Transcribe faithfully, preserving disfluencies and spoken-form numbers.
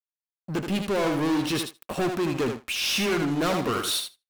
the people are really just hoping the sheer numbers